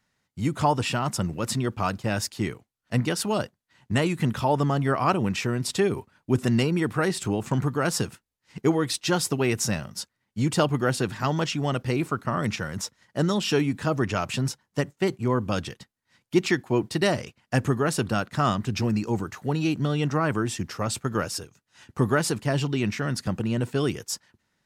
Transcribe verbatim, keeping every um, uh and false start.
You call the shots on what's in your podcast queue. And guess what? Now you can call them on your auto insurance too with the Name Your Price tool from Progressive. It works just the way it sounds. You tell Progressive how much you want to pay for car insurance, and they'll show you coverage options that fit your budget. Get your quote today at Progressive dot com to join the over twenty-eight million drivers who trust Progressive. Progressive Casualty Insurance Company and Affiliates.